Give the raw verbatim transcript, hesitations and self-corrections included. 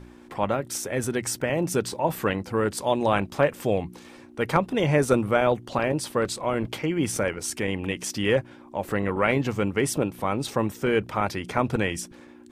products as it expands its offering through its online platform. The company has unveiled plans for its own KiwiSaver scheme next year, offering a range of investment funds from third-party companies.